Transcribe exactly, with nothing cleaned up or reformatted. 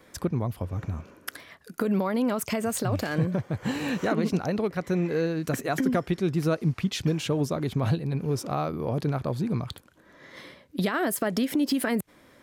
Guten Morgen, Frau Wagner. Good morning aus Kaiserslautern. Ja, welchen Eindruck hat denn äh, das erste Kapitel dieser Impeachment-Show, sage ich mal, in den U S A heute Nacht auf Sie gemacht? Ja, es war definitiv ein